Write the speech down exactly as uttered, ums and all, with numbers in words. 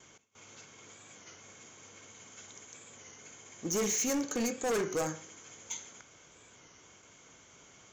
дельфин клип ольга